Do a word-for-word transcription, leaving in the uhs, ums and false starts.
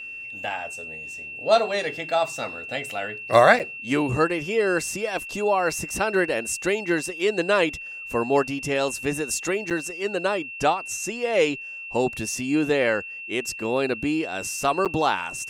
That's amazing. What a way to kick off summer. Thanks, Larry. All right. You heard it here. C F Q R six hundred and Strangers in the Night. For more details, visit strangers in the night dot c a. Hope to see you there. It's going to be a summer blast.